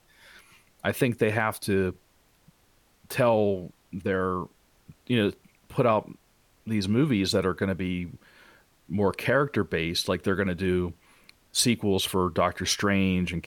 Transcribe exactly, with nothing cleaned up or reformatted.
I think they have to tell their, you know, put out these movies that are going to be more character based. Like they're going to do sequels for Doctor Strange and